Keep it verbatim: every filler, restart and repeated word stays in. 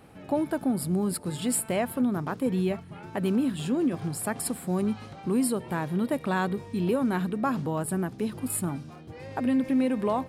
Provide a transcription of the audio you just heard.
Conta com os músicos Di Stefano na bateria, Ademir Júnior no saxofone, Luiz Otávio no teclado e Leonardo Barbosa na percussão. Abrindo o primeiro bloco,